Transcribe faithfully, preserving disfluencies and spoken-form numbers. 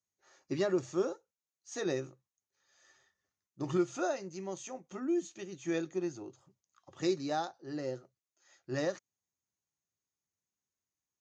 eh bien le feu s'élève. Donc le feu a une dimension plus spirituelle que les autres. Après, il y a l'air. L'air